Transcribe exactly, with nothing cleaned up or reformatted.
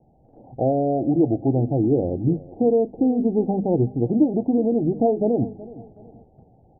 어, 우리가 못 보던 사이에 미켈의 케이지도 성사가 됐습니다. 근데 이렇게 되면은 유타에서는